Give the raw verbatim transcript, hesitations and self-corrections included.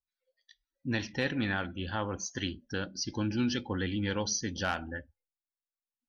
Nel terminal di Howard Street si congiunge con le linee rosse e gialle.